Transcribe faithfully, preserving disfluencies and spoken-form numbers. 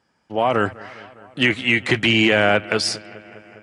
water. You you could be uh,